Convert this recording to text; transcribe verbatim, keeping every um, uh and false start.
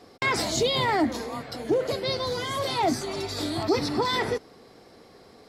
Last cheer. Who can be the loudest? Which class is